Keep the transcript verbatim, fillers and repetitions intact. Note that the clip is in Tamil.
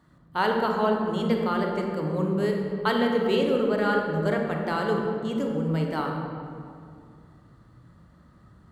ஆல்கஹால் நீண்ட காலத்திற்கு முன்பு அல்லது வேறொருவரால் நுகரப்பட்டாலும் இது உண்மைதான்.